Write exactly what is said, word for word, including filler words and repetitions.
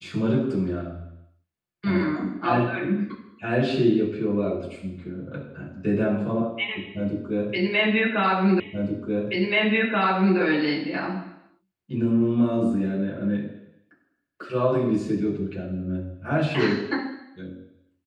Şımarıktım ya. Hani Hımm, her anlıyorum. her şeyi yapıyorlardı çünkü. Dedem falan Benim özellikle benim en büyük abim de özellikle benim en büyük abim de öyleydi ya. inanılmazdı yani hani kral gibi hissediyordum kendimi. Her şeyi